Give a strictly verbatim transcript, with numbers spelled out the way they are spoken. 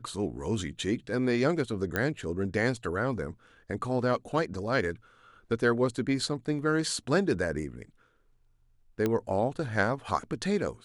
so rosy-cheeked, and the youngest of the grandchildren danced around them and called out, quite delighted, that there was to be something very splendid that evening. They were all to have hot potatoes.